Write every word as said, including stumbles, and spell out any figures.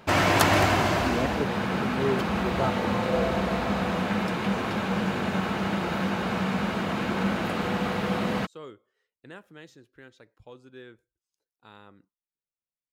So an affirmation is pretty much like positive um,